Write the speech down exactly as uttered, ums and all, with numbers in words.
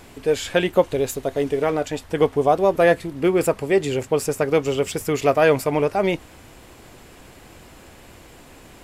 I też helikopter jest to taka integralna część tego pływadła. Tak jak były zapowiedzi, że w Polsce jest tak dobrze, że wszyscy już latają samolotami,